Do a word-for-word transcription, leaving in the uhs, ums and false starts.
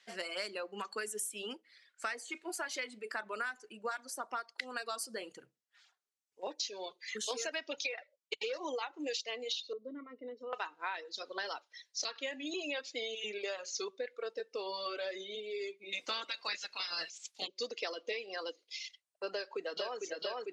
velha, alguma coisa assim, faz tipo um sachê de bicarbonato e guarda o sapato com o negócio dentro. Ótimo. Vamos saber porque eu lavo meus tênis tudo na máquina de lavar. Ah, eu jogo lá e lavo. Só que a minha filha, super protetora e, e toda coisa com, as, com tudo que ela tem, ela toda cuidadosa, toda cuidadosa.